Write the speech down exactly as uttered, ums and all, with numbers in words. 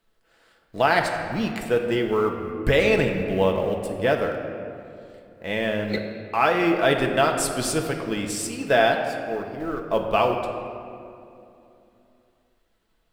last week that they were banning blood altogether. And I, I did not specifically see that or hear about